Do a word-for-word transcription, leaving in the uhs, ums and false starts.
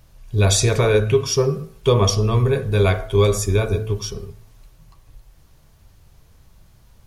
La Sierra de Tucson toma su nombre de la actual ciudad de Tucson.